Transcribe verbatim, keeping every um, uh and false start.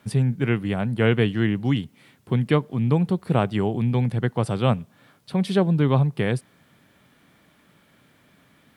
연세인들을 위한 열배 유일 무의 본격 운동 토크 라디오 운동 대백과사전 청취자분들과 함께